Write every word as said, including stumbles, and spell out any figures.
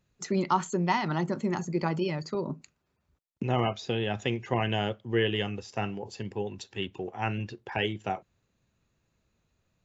between us and them, and I don't think that's a good idea at all. No, absolutely. I think trying to really understand what's important to people and pave that